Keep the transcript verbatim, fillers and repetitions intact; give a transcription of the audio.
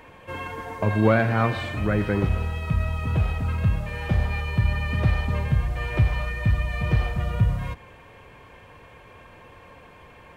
of warehouse raving.